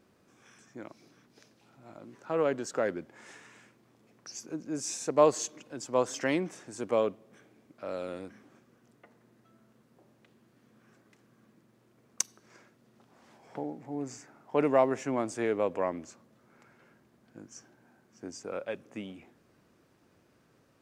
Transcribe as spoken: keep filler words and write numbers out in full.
you know, uh, how do I describe it? It's, it's about it's about strength. It's about uh, what, what was what did Robert Schumann say about Brahms? It's, it's uh, at the